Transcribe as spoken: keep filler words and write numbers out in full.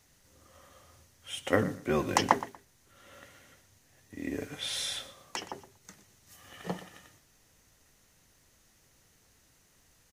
Start building. Yes.